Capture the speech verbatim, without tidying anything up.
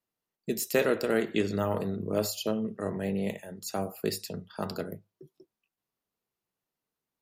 Its territory is now in western Romania and southeastern Hungary.